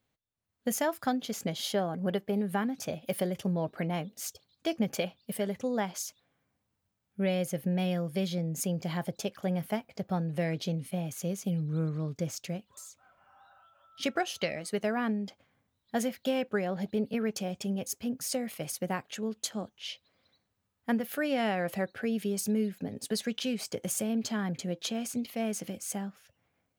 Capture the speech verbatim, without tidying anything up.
The self-consciousness shown would have been vanity if a little more pronounced, dignity if a little less. Rays of male vision seemed to have a tickling effect upon virgin faces in rural districts. She brushed hers with her hand, as if Gabriel had been irritating its pink surface with actual touch, and the free air of her previous movements was reduced at the same time to a chastened phase of itself,